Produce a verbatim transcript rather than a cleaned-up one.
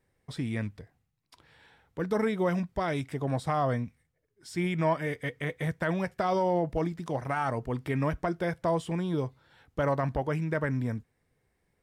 lo siguiente. Puerto Rico es un país que, como saben, sí, no, eh, eh, está en un estado político raro, porque no es parte de Estados Unidos, pero tampoco es independiente.